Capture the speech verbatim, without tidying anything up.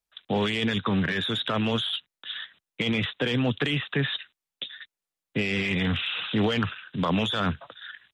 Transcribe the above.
Hoy en el Congreso estamos en extremo tristes. Eh, y bueno, vamos a,